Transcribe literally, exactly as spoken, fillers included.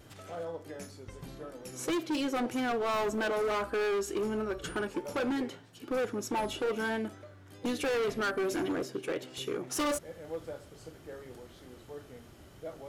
By all appearances, externally. Safety is on panel walls, metal lockers, even electronic equipment. Keep away from small children. Use dry erase markers and erase with dry tissue. So it's and, and was that specific area where she was working? That was